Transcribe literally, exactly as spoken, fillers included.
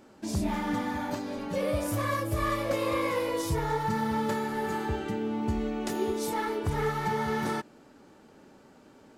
小雨洒在脸上，闭上它。